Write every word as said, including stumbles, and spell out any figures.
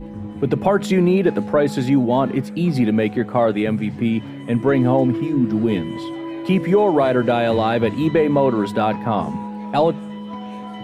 With the parts you need at the prices you want, it's easy to make your car the M V P and bring home huge wins. Keep your ride or die alive at ebay motors dot com. Alec